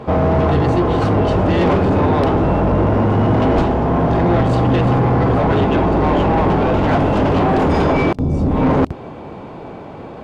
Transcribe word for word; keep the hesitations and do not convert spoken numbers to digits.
les essais qui sont quittés en disant très non justificatif, donc vous envoyez bien votre argent à la carte.